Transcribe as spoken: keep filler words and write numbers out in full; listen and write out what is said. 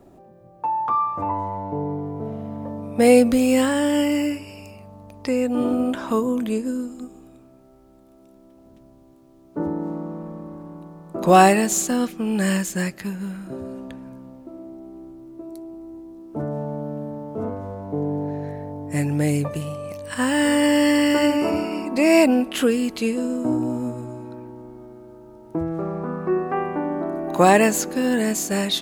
Maybe I didn't hold you quite as often as I could, and maybe I didn't treat you quite as good as I should.